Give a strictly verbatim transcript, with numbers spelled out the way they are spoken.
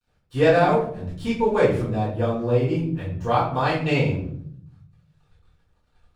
Get out and keep away from that young lady and drop my name.